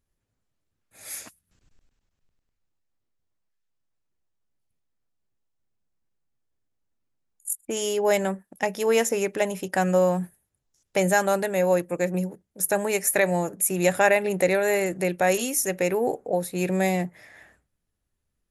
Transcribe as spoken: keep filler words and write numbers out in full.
Sí, bueno, aquí voy a seguir planificando, pensando dónde me voy, porque es mi- está muy extremo. Si viajar en el interior de- del país, de Perú, o si irme